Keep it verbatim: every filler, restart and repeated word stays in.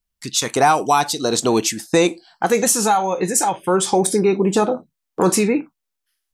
could check it out, watch it, let us know what you think. I think this is our, is this our first hosting gig with each other on T V?